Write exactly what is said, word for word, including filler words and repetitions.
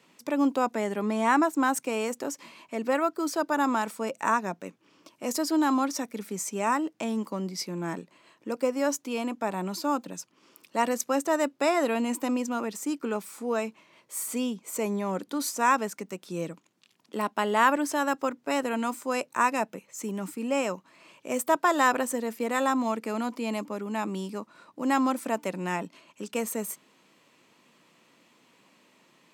Preguntó a Pedro, ¿me amas más que estos? El verbo que usó para amar fue ágape. Esto es un amor sacrificial e incondicional, lo que Dios tiene para nosotras. La respuesta de Pedro en este mismo versículo fue, sí, Señor, tú sabes que te quiero. La palabra usada por Pedro no fue ágape, sino fileo. Esta palabra se refiere al amor que uno tiene por un amigo, un amor fraternal, el que se